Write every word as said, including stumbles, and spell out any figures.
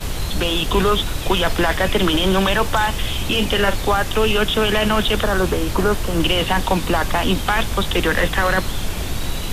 vehículos cuya placa termine en número par, y entre las cuatro y ocho de la noche para los vehículos que ingresan con placa impar posterior a esta hora